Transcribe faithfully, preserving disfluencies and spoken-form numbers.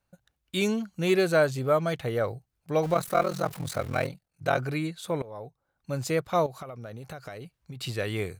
इं नैरोजा जिबा मायथाइयाव ब्लकबास्टार जाफुंसारनाय दागड़ी चल'आव मोनसे फाव खालामनायनि थाखाय मिथिजायो।